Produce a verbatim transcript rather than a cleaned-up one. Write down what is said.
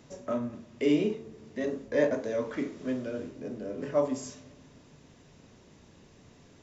um A then then attack your creep when the when the health is